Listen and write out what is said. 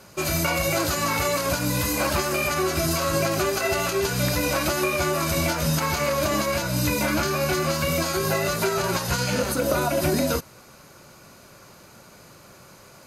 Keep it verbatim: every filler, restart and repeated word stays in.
It's about